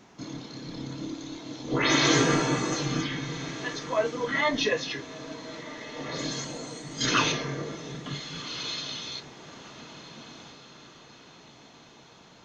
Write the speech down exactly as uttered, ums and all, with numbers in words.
That's quite a little hand gesture.